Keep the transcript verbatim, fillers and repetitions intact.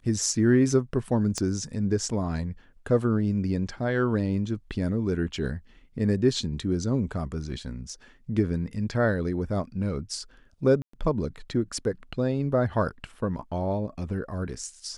His series of performances in this line, covering the entire range of piano literature, in addition to his own compositions, given entirely without notes, led the public to expect playing by heart from all other artists.